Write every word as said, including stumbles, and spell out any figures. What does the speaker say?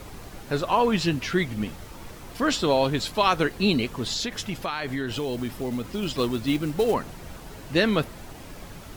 has always intrigued me. First of all, his father Enoch was sixty-five years old before Methuselah was even born. Then